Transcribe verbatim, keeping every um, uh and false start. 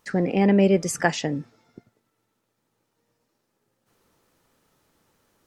to an animated discussion.